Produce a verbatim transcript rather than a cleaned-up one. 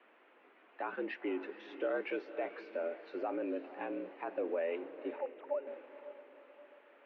Darin spielt Sturgis Dexter zusammen mit Anne Hathaway die Hauptrolle.